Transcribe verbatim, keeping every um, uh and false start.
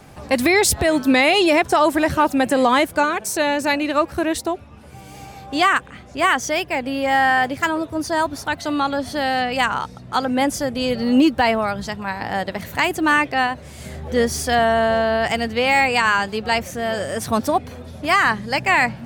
Het weer speelt mee. Je hebt al overleg gehad met de lifeguards. Uh, zijn die er ook gerust op? Ja, ja zeker. Die, uh, die gaan ons helpen straks om alles, uh, ja, alle mensen die er niet bij horen, zeg maar, uh, de weg vrij te maken. Dus, uh, en het weer, ja, die blijft, uh, het is gewoon top. Ja, lekker.